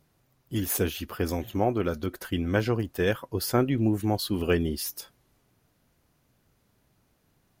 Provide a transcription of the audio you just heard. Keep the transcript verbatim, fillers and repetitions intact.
Il s'agit présentement de la doctrine majoritaire au sein du mouvement souverainiste.